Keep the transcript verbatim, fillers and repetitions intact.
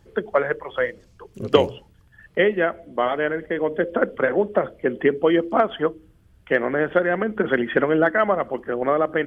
cuál es el procedimiento. Okay. Dos, ella va a tener que contestar preguntas que en tiempo y espacio que no necesariamente se le hicieron en la Cámara, porque una de las